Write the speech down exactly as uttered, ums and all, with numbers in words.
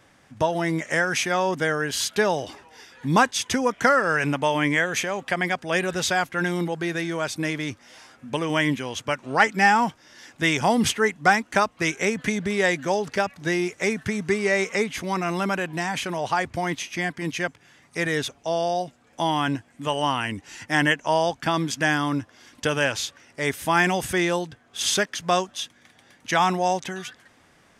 Boeing Air Show. There is still much to occur in the Boeing Air Show. Coming up later this afternoon will be the U S Navy Blue Angels. But right now, the Home Street Bank Cup, the A P B A Gold Cup, the A P B A H one Unlimited National High Points Championship, it is all on the line. And it all comes down to this. A final field, six boats. John Walters,